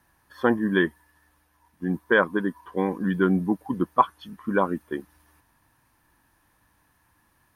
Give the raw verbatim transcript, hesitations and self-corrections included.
Singulet d'une paire d'électrons lui donne beaucoup de particularités.